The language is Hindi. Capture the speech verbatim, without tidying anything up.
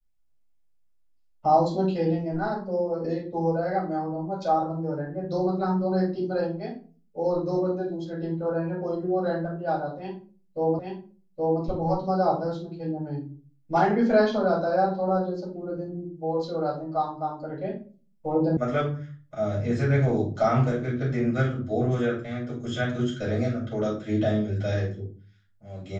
हाँ उसमें खेलेंगे ना, तो एक तो हो रहेगा, मैं हो जाऊंगा, चार बंदे हो रहेंगे, दो मतलब हम दोनों एक टीम में रहेंगे और दो बंदे दूसरे टीम के हो रहेंगे, कोई भी वो रैंडमली आ जाते हैं। तो तो मतलब बहुत मजा आता है उसमें खेलने में। माइंड भी फ्रेश हो जाता है यार थोड़ा, जैसे पूरे दिन बोर से हो जाते हैं काम काम करके, थोड़ी देर। मतलब अ, ऐसे देखो, काम कर करके दिन भर बोर हो जाते हैं तो कुछ ना कुछ करेंगे ना, थोड़ा फ्री टाइम मिलता है तो गेम